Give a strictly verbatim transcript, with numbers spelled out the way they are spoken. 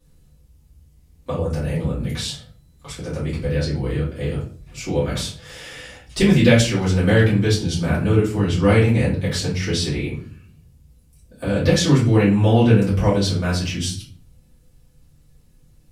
Mä luen tän englanniksi, koska tätä Wikipedia-sivua ei ole, ei ole suomeksi. Timothy Dexter was an American businessman noted for his writing and eccentricity. Uh, Dexter was born in Malden in the province of Massachusetts.